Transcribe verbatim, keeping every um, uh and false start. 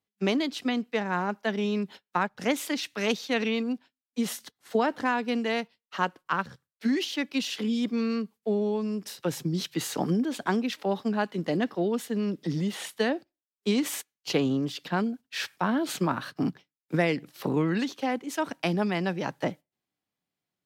Managementberaterin, war Pressesprecherin, ist Vortragende, hat acht Bücher geschrieben und was mich besonders angesprochen hat in deiner großen Liste ist, Change kann Spaß machen, weil Fröhlichkeit ist auch einer meiner Werte.